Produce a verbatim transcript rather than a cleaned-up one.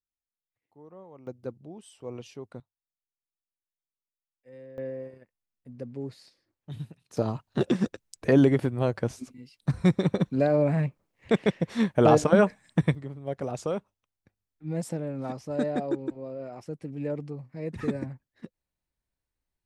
كورة ولا الدبوس ولا الشوكة؟ آه الدبوس. صح. ايه اللي جه في دماغك اصلا؟ ماشي. لا ولا حاجة. طيب. العصاية. جه في دماغك العصاية. مثلا العصاية أو عصاية البلياردو، حاجات كده.